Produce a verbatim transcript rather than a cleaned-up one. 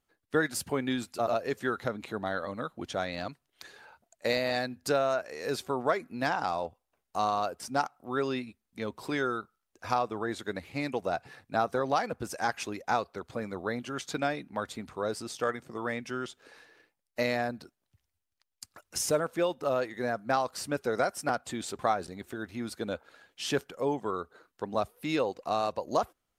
Very disappointing news uh, if you're a Kevin Kiermaier owner, which I am. And uh, as for right now, uh, it's not really you know clear how the Rays are going to handle that. Now, their lineup is actually out. They're playing the Rangers tonight. Martin Perez is starting for the Rangers. And center field, uh, you're going to have Malik Smith there. That's not too surprising. I figured he was going to shift over from left field. Uh, but left